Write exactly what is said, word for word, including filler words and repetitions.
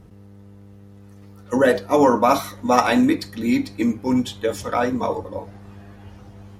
Red Auerbach war ein Mitglied im Bund der Freimaurer.